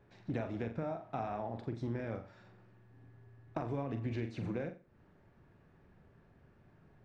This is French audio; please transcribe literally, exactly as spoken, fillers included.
Il n'arrivait pas à, entre guillemets, avoir les budgets qu'il voulait.